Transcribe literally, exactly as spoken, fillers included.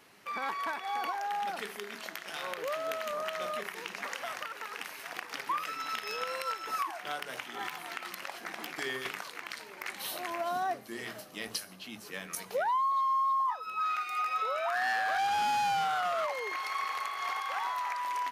Ma che felicità! Ma che felicità! Ma che felicità! Guarda qui! Tutte... tutte... niente, amicizie, eh, non è che...